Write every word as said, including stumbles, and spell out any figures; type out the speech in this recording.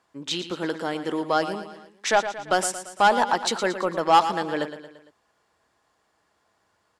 ஜீப்புகளுக்கு ஐந்து ரூபாயும், drug, bus, பல அச்சுகள் கொண்ட வாகனங்களுக்கு